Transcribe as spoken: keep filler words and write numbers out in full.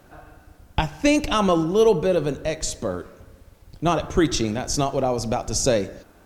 I think I'm a little bit of an expert, not at preaching, that's not what I was about to say,